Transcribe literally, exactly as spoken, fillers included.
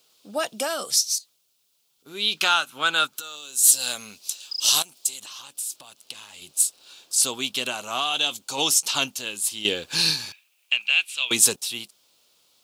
What ghosts? We got one of those, um, haunted hotspot guides. So we get a lot of ghost hunters here. And that's always a treat.